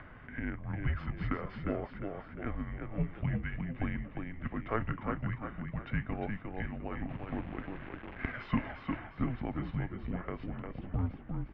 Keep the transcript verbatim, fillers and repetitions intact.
it releases that lock, and then hopefully the plane, if I timed it correctly, would take off in a line runway. So, so, that was obviously more hassle, hassle, hassle.